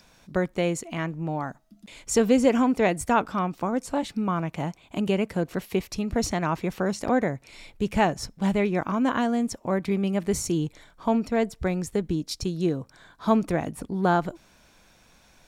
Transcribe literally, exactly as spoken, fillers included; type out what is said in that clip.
birthdays, and more. So visit homethreads.com forward slash Monica and get a code for fifteen percent off your first order. Because whether you're on the islands or dreaming of the sea, Home Threads brings the beach to you. Home Threads, love.